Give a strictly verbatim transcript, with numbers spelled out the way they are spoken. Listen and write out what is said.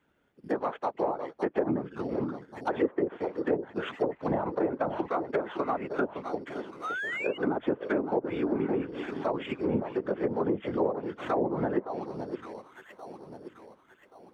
devastatoare pe termen lung. Aceste efecte își pot pune amprenta asupra personalității. În acest fel, copiii umiliți sau jigniți de către colegii lor sau unele